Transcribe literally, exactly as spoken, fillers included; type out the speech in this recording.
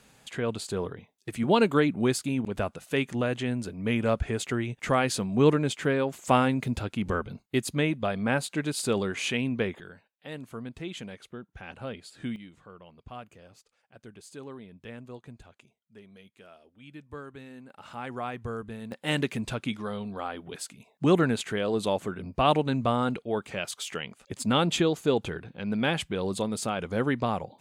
Trail Distillery. If you want a great whiskey without the fake legends and made-up history, try some Wilderness Trail Fine Kentucky Bourbon. It's made by master distiller Shane Baker and fermentation expert Pat Heist, who you've heard on the podcast, at their distillery in Danville, Kentucky. They make a wheated bourbon, a high rye bourbon, and a Kentucky-grown rye whiskey. Wilderness Trail is offered in bottled in bond or cask strength. It's non-chill filtered, and the mash bill is on the side of every bottle.